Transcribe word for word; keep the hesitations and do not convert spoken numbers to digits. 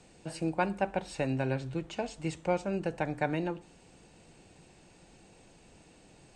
El cinquanta per cent de les dutxes disposen de tancament automàtic.